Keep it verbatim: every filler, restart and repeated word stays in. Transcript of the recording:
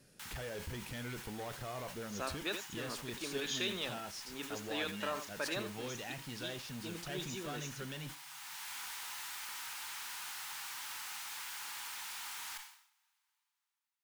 Соответственно, таким решением недостает транспарентности и инклюзивности.